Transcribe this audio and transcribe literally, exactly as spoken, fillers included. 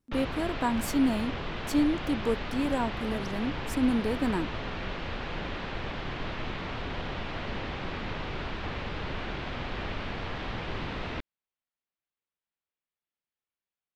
बेफोर बांसिनै चिन तिब्बती राव फोलेरजों सोमोन्दो गोनां।